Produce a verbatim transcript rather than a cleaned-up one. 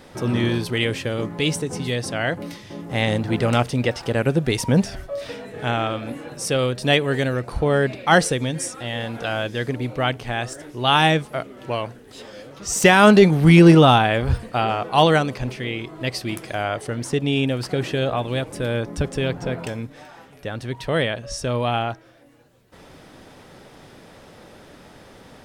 News radio show based at C J S R, and we don't often get to get out of the basement. Um, so tonight we're going to record our segments, and uh, they're going to be broadcast live, uh, well, sounding really live uh, all around the country next week, uh, from Sydney, Nova Scotia, all the way up to Tuktoyaktuk and down to Victoria. So uh,